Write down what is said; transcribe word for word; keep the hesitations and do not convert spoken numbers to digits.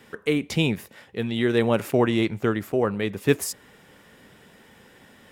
eighteenth in the year they went forty-eight and thirty-four and made the fifth.